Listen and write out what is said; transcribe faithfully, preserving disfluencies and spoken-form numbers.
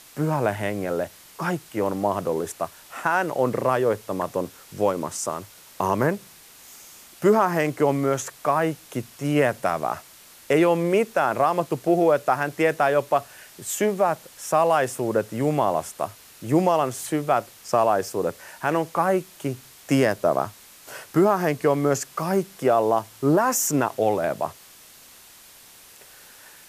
Pyhälle hengelle kaikki on mahdollista. Hän on rajoittamaton voimassaan. Amen. Pyhä henki on myös kaikki tietävä. Ei ole mitään. Raamattu puhuu, että hän tietää jopa syvät salaisuudet Jumalasta. Jumalan syvät salaisuudet. Hän on kaikki tietävä. Pyhä henki on myös kaikkialla läsnä oleva.